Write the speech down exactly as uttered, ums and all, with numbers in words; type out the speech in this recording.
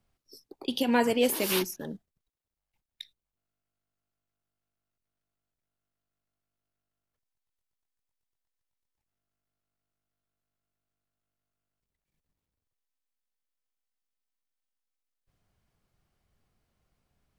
¿Y qué más series te gustan?